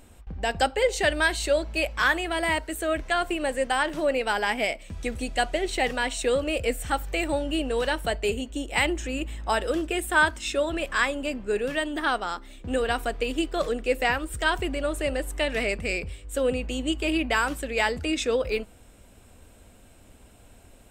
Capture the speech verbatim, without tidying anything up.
The Kapil Sharma show के आने वाला एपिसोड काफी मजेदार होने वाला है, क्योंकि कपिल शर्मा शो में इस हफ्ते होंगी नोरा फतेही की एंट्री और उनके साथ शो में आएंगे गुरु रंधावा। नोरा फतेही को उनके फैंस काफी दिनों से मिस कर रहे थे। सोनी टीवी के ही डांस रियलिटी शो